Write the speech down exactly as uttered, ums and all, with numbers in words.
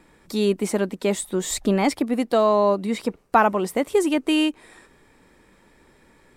και τις ερωτικές τους σκηνές και επειδή το Deuce είχε πάρα πολλές τέτοιες, γιατί